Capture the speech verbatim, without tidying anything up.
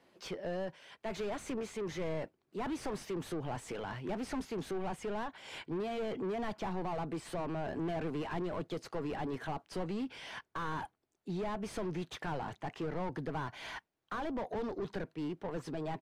E, takže ja si myslím, že ja by som s tým súhlasila. Ja by som s tým súhlasila. Nie, nenaťahovala by som nervy ani oteckovi, ani chlapcovi. A ja by som vyčkala taký rok, dva. Alebo on utrpí, povedzme, nejaký